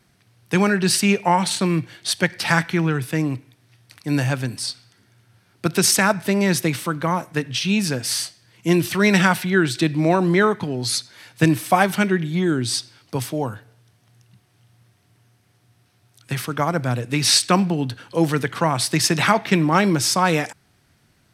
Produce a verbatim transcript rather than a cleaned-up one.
They wanted to see awesome, spectacular thing in the heavens. But the sad thing is they forgot that Jesus, in three and a half years, did more miracles than five hundred years before. They forgot about it. They stumbled over the cross. They said, how can my Messiah